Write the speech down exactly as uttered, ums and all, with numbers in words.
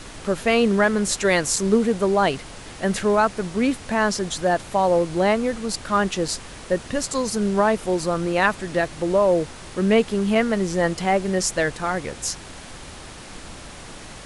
Profane remonstrance saluted the light, and throughout the brief passage that followed, Lanyard was conscious that pistols and rifles on the afterdeck below were making him and his antagonist their targets.